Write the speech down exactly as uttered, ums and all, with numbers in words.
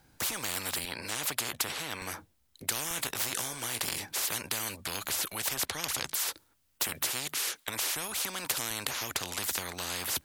humanity navigate to him, God the Almighty sent down books with his prophets to teach and show humankind how to live their lives